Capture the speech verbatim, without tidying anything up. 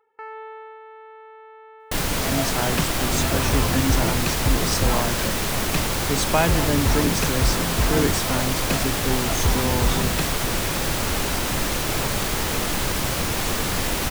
Inside is full of special enzymes in its saliva. The spider then drinks this through its fangs as if they were straws.